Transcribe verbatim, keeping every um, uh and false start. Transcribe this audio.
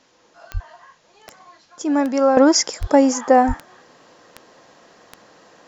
тима белорусских поезда